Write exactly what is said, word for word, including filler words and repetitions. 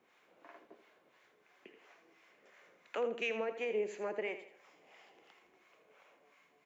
Тонкие материи смотреть.